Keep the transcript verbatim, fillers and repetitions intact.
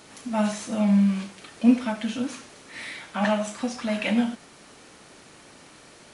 was ähm, unpraktisch ist. Aber das Cosplay generell